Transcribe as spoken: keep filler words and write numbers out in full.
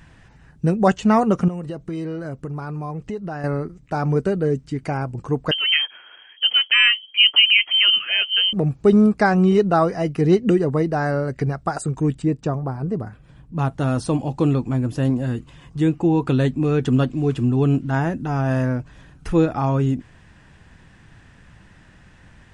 នឹងបោះឆ្នោតនៅក្នុងរយៈពេលប្រហែលម៉ោងទៀតដែលតាមមើលទៅដូចជាការបង្ក្រប់បំពេញការងារដោយឯករាជ្យដោយអ្វីដែលគណៈបកសង្គ្រោះជាតិចង់បានទេបាទបាទសូមអរគុណលោកម៉ែនកំសែងយើងគួរកលេចមើលចំណុចមួយចំនួនដែរដែលធ្វើឲ្យ